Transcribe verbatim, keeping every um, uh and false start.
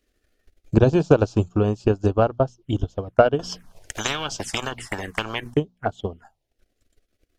Gracias a las influencias de Barbas y los Avatares, Leo asesina accidentalmente a Zola.